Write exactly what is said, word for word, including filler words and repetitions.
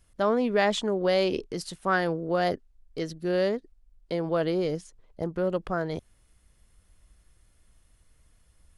The only rational way is to find what is good and what is and build upon it.